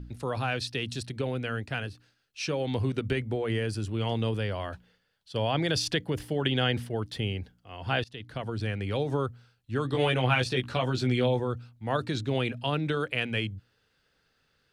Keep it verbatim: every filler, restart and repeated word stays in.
for Ohio State just to go in there and kind of show them who the big boy is, as we all know they are. So I'm going to stick with forty-nine fourteen. Uh, Ohio State covers and the over. You're going Ohio State covers in the over. Mark is going under, and they